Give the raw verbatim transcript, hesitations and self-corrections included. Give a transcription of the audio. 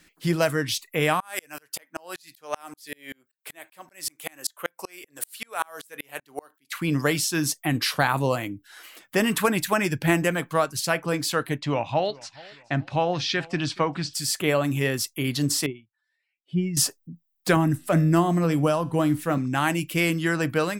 He leveraged A I and other technology to allow him to connect companies and candidates quickly in the few hours that he had to work between races and traveling. Then in twenty twenty, the pandemic brought the cycling circuit to a halt, and Paul shifted his focus to scaling his agency. He's done phenomenally well, going from ninety K in yearly billings